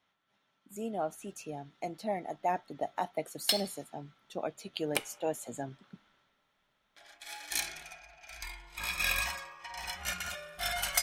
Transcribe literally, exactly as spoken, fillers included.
Zeno of Citium in turn adapted the ethics of cynicism to articulate Stoicism.